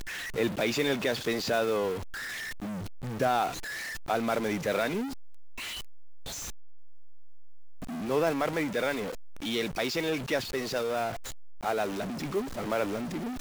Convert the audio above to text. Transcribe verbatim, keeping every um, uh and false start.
¿El país en el que has pensado da al mar Mediterráneo? No da al mar Mediterráneo. ¿Y el país en el que has pensado da al Atlántico? ¿Al mar Atlántico?